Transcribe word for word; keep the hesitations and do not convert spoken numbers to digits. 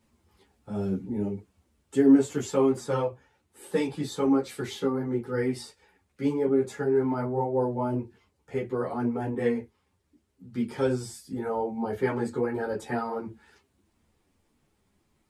Uh, you know, dear Mister So-and-so, thank you so much for showing me grace, being able to turn in my World War One paper on Monday because, you know, my family's going out of town.